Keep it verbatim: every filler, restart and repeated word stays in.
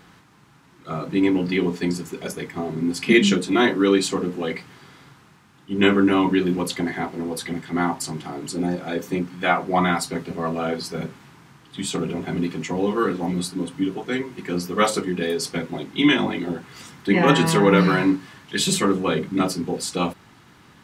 uh, being able to deal with things as, as they come. And this Cage show tonight really sort of like, you never know really what's going to happen or what's going to come out sometimes. And I, I think that one aspect of our lives that you sort of don't have any control over is almost the most beautiful thing, because the rest of your day is spent like emailing or doing yeah. budgets or whatever, and it's just sort of like nuts and bolts stuff.